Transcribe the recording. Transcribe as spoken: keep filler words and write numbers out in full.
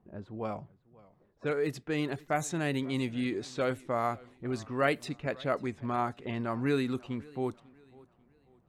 as well. So it's been a fascinating interview so far. It was great to catch up with Mark, and I'm really looking forward